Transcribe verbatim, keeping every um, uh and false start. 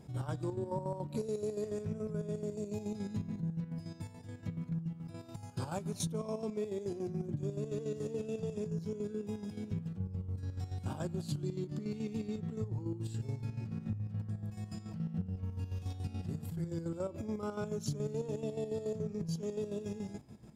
like a walk in the rain, like a storm in the desert, like a sleepy blue ocean. You fill up my senses.